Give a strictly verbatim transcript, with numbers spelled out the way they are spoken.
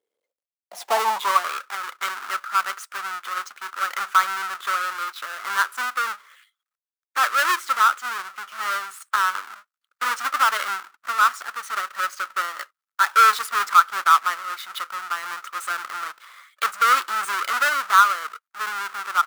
spreading joy and, and your products bringing joy to people and, and finding the joy in nature. And that's something that really stood out to me because um, when I talk about it in the last episode I posted, the uh, it was just me talking about my relationship with environmentalism, and like it's very easy and very valid when you think about